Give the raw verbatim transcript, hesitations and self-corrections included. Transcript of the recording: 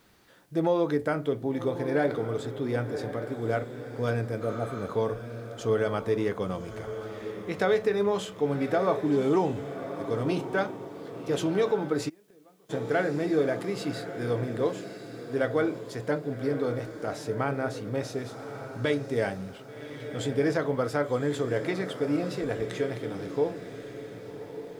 de modo que tanto el público en general como los estudiantes en particular puedan entender más y mejor sobre la materia económica. Esta vez tenemos como invitado a Julio de Brun, economista, que asumió como presidente del Banco Central en medio de la crisis de dos mil dos, de la cual se están cumpliendo en estas semanas y meses veinte años. Nos interesa conversar con él sobre aquella experiencia y las lecciones que nos dejó,